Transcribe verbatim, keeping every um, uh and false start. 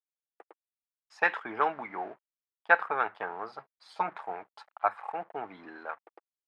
sept rue Jean Bouillot, quatre-vingt-quinze, cent trente à Franconville